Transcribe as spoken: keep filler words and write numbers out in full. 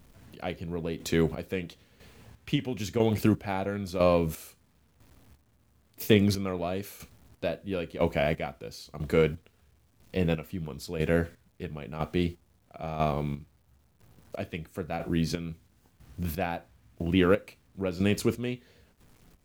I can relate to. I think people just going through patterns of things in their life that you're like, okay, I got this, I'm good. And then a few months later, it might not be. Um, I think for that reason, that lyric resonates with me.